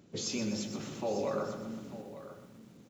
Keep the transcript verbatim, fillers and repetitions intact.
We've seen this before.